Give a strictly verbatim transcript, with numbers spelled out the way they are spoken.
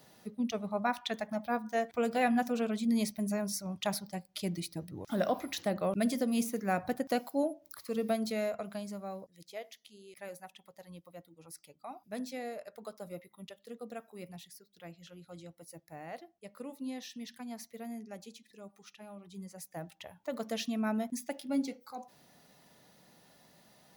opiekuńczo-wychowawcze tak naprawdę polegają na to, że rodziny nie spędzają ze sobą czasu tak jak kiedyś to było. Ale oprócz tego będzie to miejsce dla P T T K-u, który będzie organizował wycieczki krajoznawcze po terenie powiatu gorzowskiego. Będzie pogotowie opiekuńcze, którego brakuje w naszych strukturach, jeżeli chodzi o P C P R, jak również mieszkania wspierane dla dzieci, które opuszczają rodziny zastępcze. Tego też nie mamy, więc taki będzie kop.